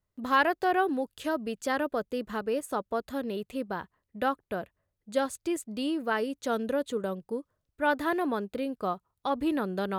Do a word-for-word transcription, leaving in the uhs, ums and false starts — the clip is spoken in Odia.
ଭାରତର ମୁଖ୍ୟ ବିଚାରପତି ଭାବେ ଶପଥ ନେଇଥିବା ଡକ୍ଟର୍ ଜଷ୍ଟିସ୍ ଡି ୱାଇ ଚନ୍ଦ୍ରଚୂଡ଼ଙ୍କୁ ପ୍ରଧାନମନ୍ତ୍ରୀଙ୍କ ଅଭିନନ୍ଦନ ।